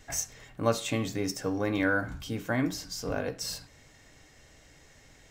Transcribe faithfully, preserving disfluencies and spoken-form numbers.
And let's change these to linear keyframes so that it's